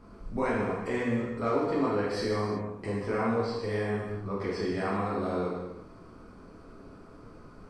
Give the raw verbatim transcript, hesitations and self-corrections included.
Bueno, en la última lección entramos en lo que se llama la